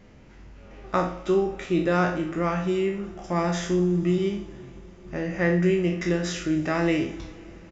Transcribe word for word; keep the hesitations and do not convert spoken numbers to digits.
Abdul Kadir Ibrahim Kwa Soon Bee and Henry Nicholas Ridley